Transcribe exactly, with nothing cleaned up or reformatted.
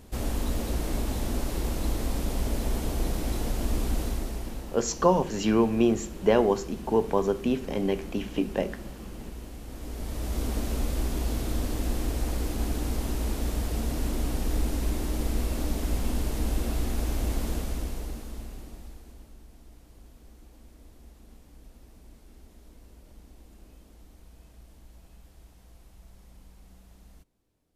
A score of zero means there was equal positive and negative feedback.